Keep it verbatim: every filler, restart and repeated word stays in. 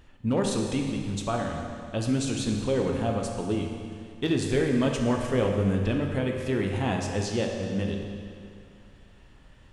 nor so deeply conspiring, as Mister Sinclair would have us believe. It is very much more frail than the democratic theory has as yet admitted.